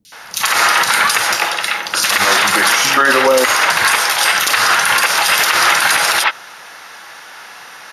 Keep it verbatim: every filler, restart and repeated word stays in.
Nice big straightaway.